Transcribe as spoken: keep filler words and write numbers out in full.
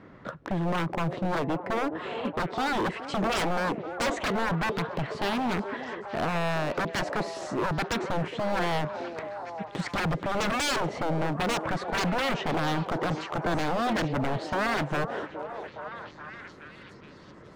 plus ou moins en conflit avec eux, et qui effectivement, parce qu'elle est aidée par personne, euh, et parce que au départ c'est une fille, euh, tout ce qu'il y a de plus normal, c'est une voilà, presque blanche, elle a un, un petit côté naïf, elle veut danser, elle veut